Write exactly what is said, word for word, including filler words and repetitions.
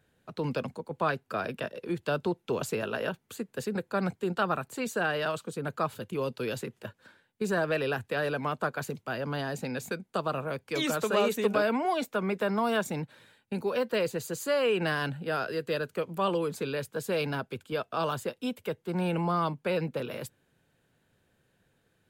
tuntenut koko paikkaa eikä yhtään tuttua siellä. Ja sitten sinne kannettiin tavarat sisään ja olisiko siinä kaffet juotu ja sitten isä ja veli lähti ajelemaan takaisinpäin ja mä jäin sinne sen tavararöykkiön kanssa istumaan. Ja muistan, miten nojasin niin kuin eteisessä seinään ja, ja tiedätkö, valuin silleen sitä seinää pitkin alas ja itketti niin maan penteleestä.